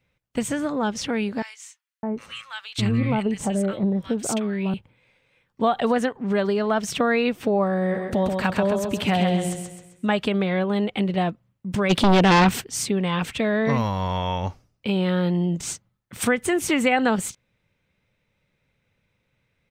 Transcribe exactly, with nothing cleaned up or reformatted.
This is a love story, you guys. We love each other. We love each other, and this is a love. Well, it wasn't really a love story for both couples because Mike and Marilyn ended up breaking it off soon after. Aww. And Fritz and Suzanne, though,